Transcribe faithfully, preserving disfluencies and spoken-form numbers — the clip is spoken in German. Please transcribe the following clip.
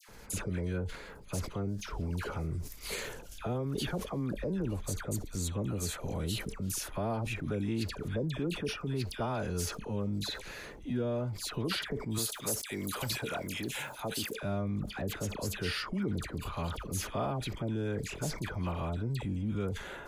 eine Menge, was man tun kann. Ähm, ich habe am Ende noch was ganz Besonderes für euch. Und zwar habe ich überlegt, wenn Dirk jetzt schon nicht da ist und ihr zurückstecken müsst, was den Content angeht, habe ich ähm, etwas aus der Schule mitgebracht. Und zwar habe ich meine Klassenkameradin, die liebe